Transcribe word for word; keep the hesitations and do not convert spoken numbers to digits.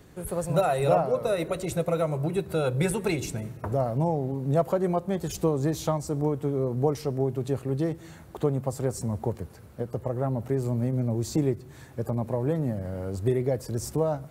Да, и да. работа ипотечной программы будет безупречной. Да, ну, необходимо отметить, что здесь шансы будет, больше будет у тех людей, кто непосредственно копит. Эта программа призвана именно усилить это направление, сберегать средства